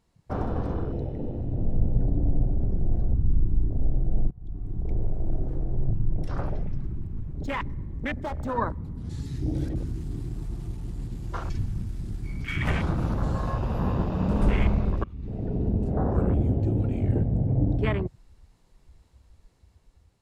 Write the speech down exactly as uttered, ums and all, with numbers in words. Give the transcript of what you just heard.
Jack, rip that door.